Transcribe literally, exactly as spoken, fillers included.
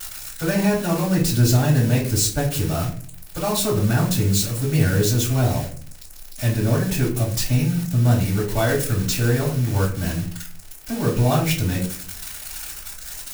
For they had not only to design and make the specula, but also the mountings of the mirrors as well. And in order to obtain the money required for material and workmen, they were obliged to make